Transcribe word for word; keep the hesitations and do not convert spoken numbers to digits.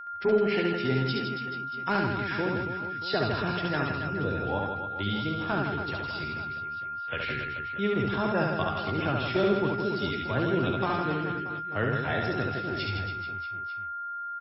终身监禁。按理说呢，像他这样的恶魔理应判处绞刑，可是因为他在法庭上宣布自己怀孕了八个月，而孩子的父亲